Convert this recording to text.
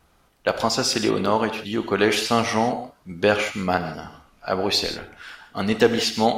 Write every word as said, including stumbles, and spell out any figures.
La princesse Éléonore étudie au collège Saint-Jean Berchmans à Bruxelles, un établissement